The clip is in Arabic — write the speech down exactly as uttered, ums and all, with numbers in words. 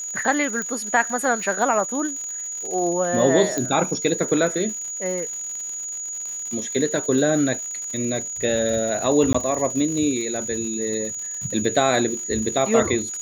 تخلّي البلوتوث بتاعك مثلًا شغّال على طول و ما هو بُص، أنت عارف مشكلتها كلّها في إيه؟ إيه؟ مشكلتها كلّها إنّك إنّك أول ما تقرّب منّي لا بال البتاع اللي بت البتاع بتاعك يُلقُط. يظهر.